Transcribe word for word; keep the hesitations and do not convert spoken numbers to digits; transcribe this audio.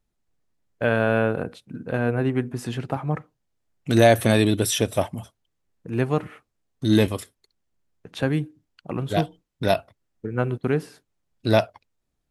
آه آه نادي بيلبس تيشيرت احمر. لاعب في نادي بيلبس تيشيرت احمر. ليفر. ليفر. تشابي. الونسو. لا لا فرناندو توريس. لا